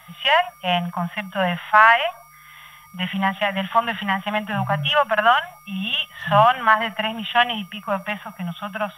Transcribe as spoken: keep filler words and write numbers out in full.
el concepto de F A E, de financia, del Fondo de Financiamiento Educativo, perdón, y son más de tres millones y pico de pesos que nosotros